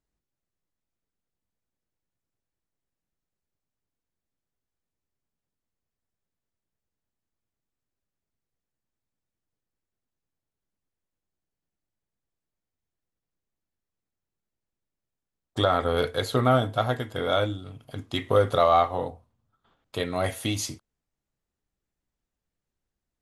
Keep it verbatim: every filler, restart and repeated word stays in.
Claro, e- es una ventaja que te da el, el tipo de trabajo que no es físico.